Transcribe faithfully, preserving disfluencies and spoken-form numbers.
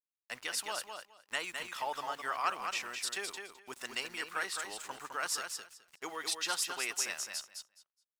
And guess, and guess what? what? Now you now can you call can them on your auto insurance, insurance too, with the Name Your Price tool from Progressive. It works just the way it sounds.